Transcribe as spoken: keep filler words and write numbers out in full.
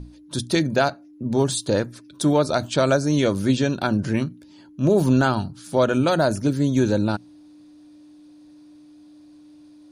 to take that bold step towards actualizing your vision and dream? Move now, for the Lord has given you the land.